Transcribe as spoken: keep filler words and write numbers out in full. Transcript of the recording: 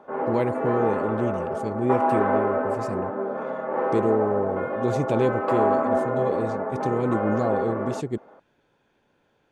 jugar el juego de, en línea. Fue muy divertido, debo confesarlo. Pero lo desinstalé porque en el fondo es- esto no va a ningún lado. Es un vicio que